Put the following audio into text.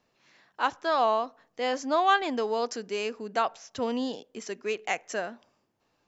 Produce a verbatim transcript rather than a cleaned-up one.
after all there is no one in the world today who doubts Tony is a great actor